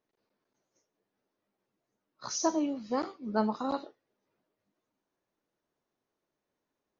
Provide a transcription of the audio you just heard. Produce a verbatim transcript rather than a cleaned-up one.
Xseɣ Yuba d amɣar.